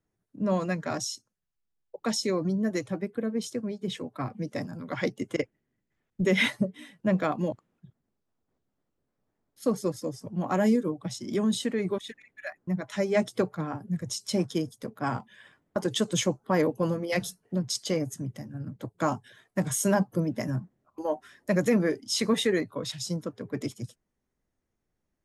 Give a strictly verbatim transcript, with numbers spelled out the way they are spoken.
のなんかしお菓子をみんなで食べ比べしてもいいでしょうかみたいなのが入ってて。で、なんかもう、そうそうそうそう、もうあらゆるお菓子、よん種類、ご種類ぐらい、なんかたい焼きとか、なんかちっちゃいケーキとか、あとちょっとしょっぱいお好み焼きのちっちゃいやつみたいなのとか、なんかスナックみたいなのも、なんか全部よん、ご種類こう写真撮って送ってきて